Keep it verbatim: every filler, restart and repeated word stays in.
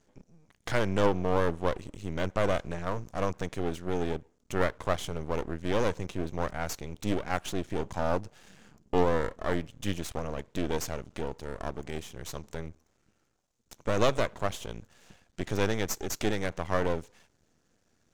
kind of know more of what he meant by that now. I don't think it was really a direct question of what it revealed. I think he was more asking, do you actually feel called, or are you, do you just want to like do this out of guilt or obligation or something? But I love that question because I think it's it's getting at the heart of